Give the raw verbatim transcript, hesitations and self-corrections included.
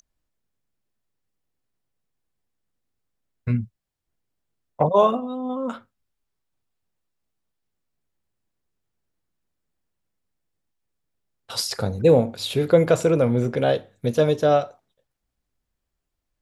うん。ああ、確かに。でも、習慣化するのむずくない？めちゃめちゃ。